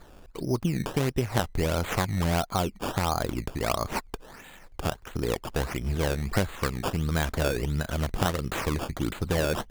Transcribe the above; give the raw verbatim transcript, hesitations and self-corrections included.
Wouldn't they be happier somewhere outside, he asked, tactfully expressing his own preference in the matter in an apparent solicitude for theirs.